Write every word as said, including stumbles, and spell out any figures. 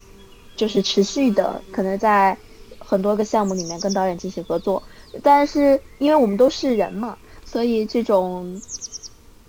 就是持续的可能在很多个项目里面跟导演进行合作，但是因为我们都是人嘛，所以这种